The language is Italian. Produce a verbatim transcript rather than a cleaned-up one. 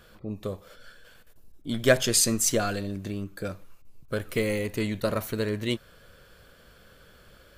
appunto il ghiaccio è essenziale nel drink perché ti aiuta a raffreddare il drink.